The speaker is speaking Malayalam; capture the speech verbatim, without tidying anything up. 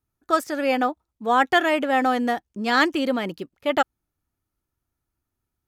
കോസ്റ്റർ വേണോ വാട്ടർ റൈഡ് വേണോ എന്ന് ഞാൻ തീരുമാനിക്കും, കേട്ടോ.